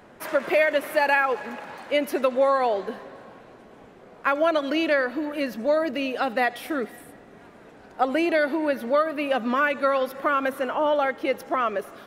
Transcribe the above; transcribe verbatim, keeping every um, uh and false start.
Prepare to set out into the world. I want a leader who is worthy of that truth, a leader who is worthy of my girls' promise and all our kids' promise.